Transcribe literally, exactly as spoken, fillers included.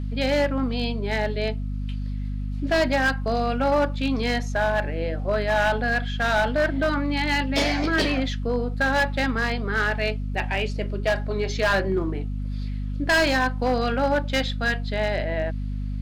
de rumenele. Da de acolo cine sare, hoia lăr șalăr, domnele, mărișcuța ce mai mare. Da, aici se putea spune și alt nume. Da de acolo ce-și face,